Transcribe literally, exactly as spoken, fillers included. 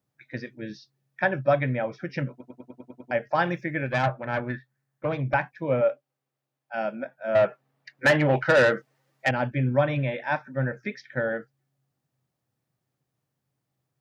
because it was kind of bugging me. I was switching. I finally figured it out when I was going back to a, a, a manual curve, and I'd been running a Afterburner fixed curve